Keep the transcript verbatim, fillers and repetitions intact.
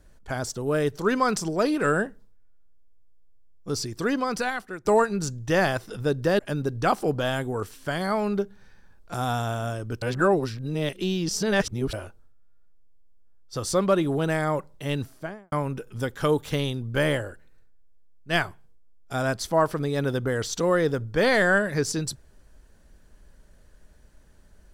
passed away. Three months later, let's see, three months after Thornton's death, the dead and the duffel bag were found. Uh, but the girl was so somebody went out and found the cocaine bear. Now, uh, that's far from the end of the bear story. The bear has since